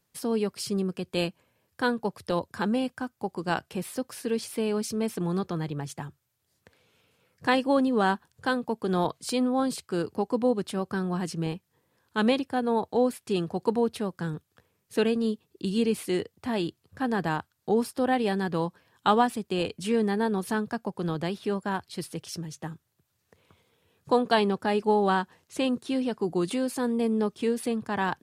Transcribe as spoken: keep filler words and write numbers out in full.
争抑止に向けて韓国と加盟各国が結束する姿勢を示すものとなりました。会合には韓国のシン・ウォンシク国防部長官をはじめ、アメリカのオースティン国防長官、それにイギリス、タイ、カナダ、オーストラリアなど合わせてじゅうななの参加国の代表が出席しました。今回の会合はせんきゅうひゃくごじゅうさんねんの休戦から